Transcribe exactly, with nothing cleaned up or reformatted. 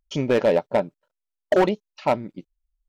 킹배가 약간 꼬릿함